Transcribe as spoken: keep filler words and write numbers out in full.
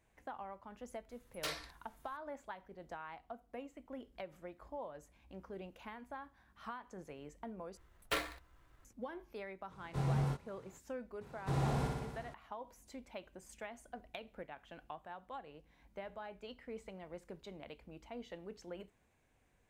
The oral contraceptive pill are far less likely to die of basically every cause, including cancer, heart disease, and most. One theory behind why the pill is so good for our health is that it helps to take the stress of egg production off our body, thereby decreasing the risk of genetic mutation, which leads